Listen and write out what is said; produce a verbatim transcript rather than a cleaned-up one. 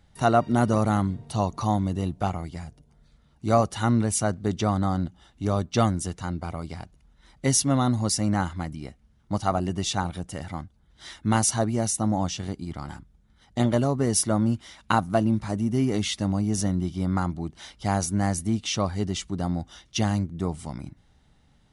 طلب ندارم تا کام دل براید، یا تن رسد به جانان یا جان ز تن براید. اسم من حسین احمدیه، متولد شرق تهران. مذهبی هستم و عاشق ایرانم. انقلاب اسلامی اولین پدیده اجتماعی زندگی من بود که از نزدیک شاهدش بودم و جنگ دومین.